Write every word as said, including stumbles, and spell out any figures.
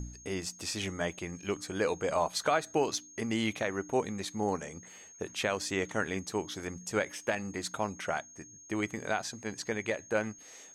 his decision-making looked a little bit off. Sky Sports in the U K reporting this morning that Chelsea are currently in talks with him to extend his contract. Do we think that that's something that's going to get done